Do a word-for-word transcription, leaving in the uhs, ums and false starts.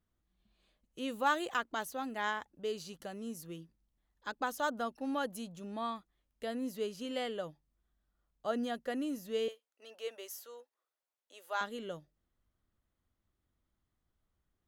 Ivoire akpasoa nga beji kanizue. Akpasoa donkun modi jumo kanizue jilelo. Onia kanizue ningem besu Ivoire lo.